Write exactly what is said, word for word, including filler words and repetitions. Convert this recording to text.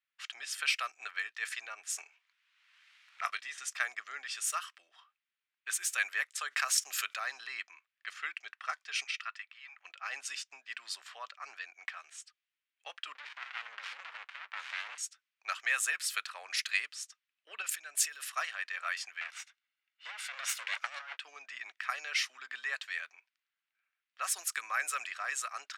oft missverstandene Welt der Finanzen. Aber dies ist kein gewöhnliches Sachbuch. Es ist ein Werkzeugkasten für dein Leben, gefüllt mit praktischen Strategien und Einsichten, die du sofort anwenden kannst. Ob du nach mehr Selbstvertrauen strebst oder finanzielle Freiheit erreichen willst. Hier findest du Anleitungen, die in keiner Schule gelehrt werden. Lass uns gemeinsam die Reise antreten.